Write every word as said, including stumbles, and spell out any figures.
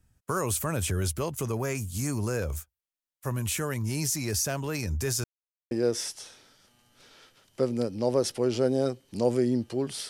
Burrow's furniture is built for the way you live. From ensuring easy assembly and dis- Jest pewne nowe spojrzenie, nowy impuls.